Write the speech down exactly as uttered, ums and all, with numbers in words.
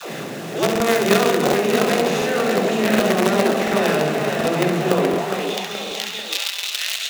When we're young, we need to make sure that we have the right kind of influence.